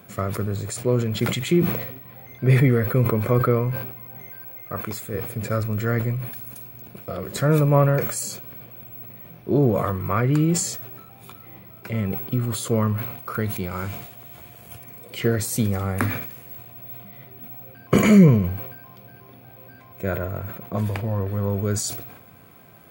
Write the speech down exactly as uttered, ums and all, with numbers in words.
Five Brothers Explosion, Cheep Cheep Cheep, Baby Raccoon from Poco, Harpy's Fit, Phantasmal Dragon, uh, Return of the Monarchs, ooh, Armides, and Evil Swarm, Krakion, Curacion. Got a uh, Umbahora Will-O-Wisp,